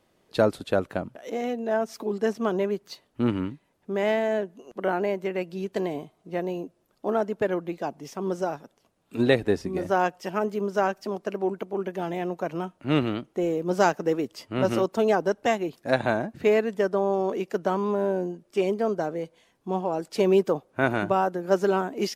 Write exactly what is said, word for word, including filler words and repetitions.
ਚਾਲ ਸੌ ਚਾਲ ਕੰਮ ਇਹ ਨਾ ਸਕੂਲ ਦੇ ਜ਼ਮਾਨੇ ਵਿੱਚ ਮੈਂ ਪੁਰਾਣੇ ਜਿਹੜੇ ਗੀਤ ਨੇ ਯਾਨੀ ਉਹਨਾਂ ਦੀ ਪੈਰੋਡੀ ਕਰਦੀ ਸਾਂ, ਮਜ਼ਾਕ ਲਿਖਦੇ ਸੀ ਮਜ਼ਾਕ ਚ। ਹਾਂਜੀ, ਮਜ਼ਾਕ ਚ ਮਤਲਬ ਉਲਟ ਪੁਲਟ ਗਾਣਿਆਂ ਨੂੰ ਕਰਨਾ ਤੇ ਮਜ਼ਾਕ ਦੇ ਵਿੱਚ, ਬਸ ਉੱਥੋਂ ਹੀ ਆਦਤ ਪੈ ਗਈ। ਫਿਰ ਜਦੋਂ ਇੱਕਦਮ ਚੇਂਜ ਹੁੰਦਾ ਵੇ ਮਾਹੌਲ, ਛੇਵੀਂ ਤੋਂ ਬਾਅਦ ਗਜ਼ਲਾਂ, ਇਸ਼ਕ